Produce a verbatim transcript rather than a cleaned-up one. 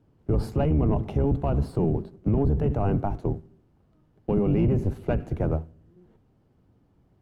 Your slain were not killed by the sword, nor did they die in battle, or your leaders have fled together.